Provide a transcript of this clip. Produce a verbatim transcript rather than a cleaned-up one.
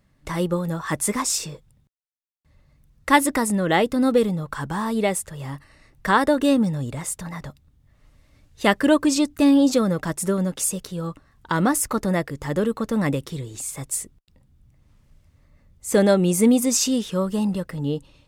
待望の初画集。数々のライトノベルのカバーイラストやカードゲームのイラストなど、ひゃくろくじゅってん以上の活動の軌跡を余すことなくたどることができる一冊。そのみずみずしい表現力に